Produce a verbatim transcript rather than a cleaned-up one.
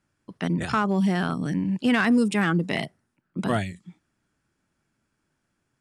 and yeah. Cobble Hill. And, you know, I moved around a bit. But. Right.